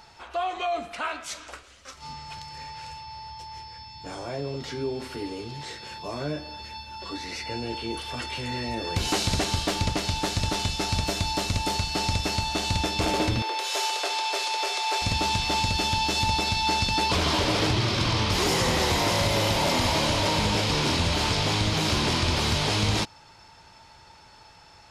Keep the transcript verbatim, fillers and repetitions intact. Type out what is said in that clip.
Don't move, cunt! Now hang on to your feelings, alright? Because it's gonna get fucking hairy.